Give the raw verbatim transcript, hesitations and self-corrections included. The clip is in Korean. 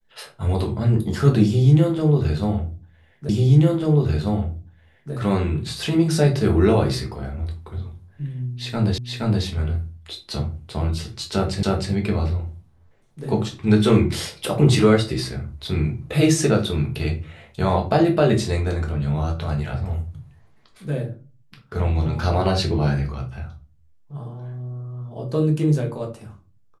아마도 한 그래도 이 년 정도 돼서 네. 이 년 정도 돼서 네. 그런 스트리밍 사이트에 올라와 있을 거예요 아마도. 그래서 음. 시간 되 시간 되시면은 진짜 저는 지- 진짜 진짜 재밌게 봐서 네. 꼭. 근데 좀 조금 지루할 수도 있어요. 좀 페이스가 좀 이렇게 영화가 빨리빨리 진행되는 그런 영화가 또 아니라서 네. 그런 거는 어, 감안하시고 봐야 될 것 같아요. 아, 어떤 느낌인지 알 것 같아요.